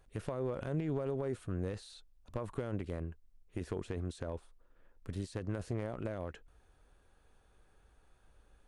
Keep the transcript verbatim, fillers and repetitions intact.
If I were only well away from this, above ground again, he thought to himself, but he said nothing out loud.